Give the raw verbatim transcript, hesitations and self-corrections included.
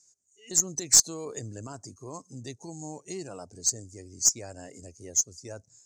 Es un texto emblemático de cómo era la presencia cristiana en aquella sociedad